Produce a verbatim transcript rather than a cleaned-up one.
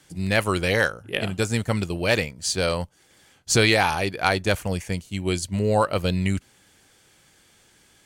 never there. Yeah. And it doesn't even come to the wedding. So, so yeah, I, I definitely think he was more of a new.